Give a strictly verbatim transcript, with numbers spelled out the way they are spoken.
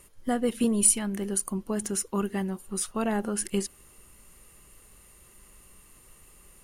La definición de los compuestos organofosforados es